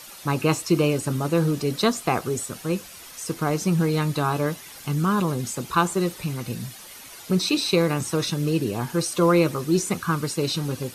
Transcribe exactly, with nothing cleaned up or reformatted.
My guest today is a mother who did just that recently, surprising her young daughter and modeling some positive parenting. When she shared on social media her story of a recent conversation with her